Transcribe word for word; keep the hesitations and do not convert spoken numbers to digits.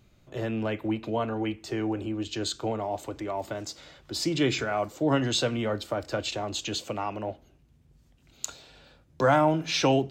in like week one or week two when he was just going off with the offense. But C J Stroud, four hundred seventy yards, five touchdowns, just phenomenal. Brown, Schultz,